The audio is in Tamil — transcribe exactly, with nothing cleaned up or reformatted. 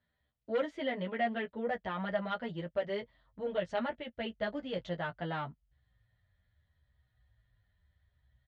ஒரு சில நிமிடங்கள் கூட தாமதமாக இருப்பது உங்கள் சமர்ப்பிப்பை தகுதியற்றதாக்கலாம்.